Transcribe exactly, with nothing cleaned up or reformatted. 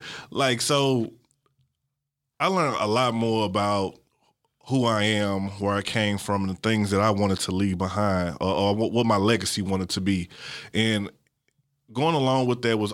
Like, so I learned a lot more about who I am, where I came from, the things that I wanted to leave behind, or, or what my legacy wanted to be. And going along with that was